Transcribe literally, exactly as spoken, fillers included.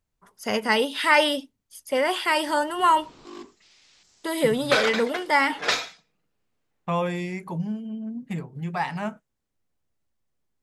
Sẽ thấy hay, sẽ thấy hay hơn đúng không? Tôi hiểu như vậy là đúng không ta? Tôi cũng hiểu như bạn á.